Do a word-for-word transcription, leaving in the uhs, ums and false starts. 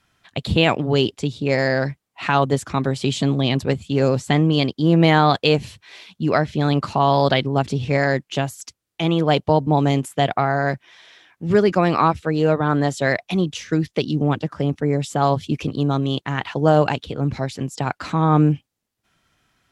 I can't wait to hear how this conversation lands with you. Send me an email if you are feeling called. I'd love to hear just any light bulb moments that are really going off for you around this, or any truth that you want to claim for yourself. You can email me at hello at caitlin parsons dot com.